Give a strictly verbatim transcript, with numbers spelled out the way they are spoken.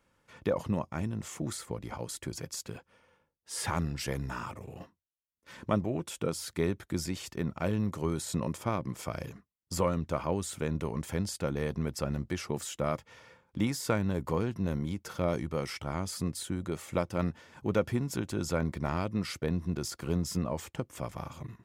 der auch nur einen Fuß vor die Haustür setzte. San Gennaro. Man bot das Gelbgesicht in allen Größen und Farben feil, säumte Hauswände und Fensterläden mit seinem Bischofsstab, ließ seine goldene Mitra über Straßenzüge flattern oder pinselte sein gnadenspendendes Grinsen auf Töpferwaren.